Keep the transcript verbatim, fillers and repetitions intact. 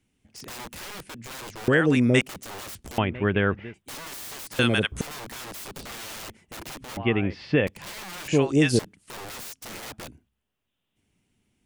And counterfeit drugs rarely make it to this point where they're in at a getting sick. How is it for this to happen?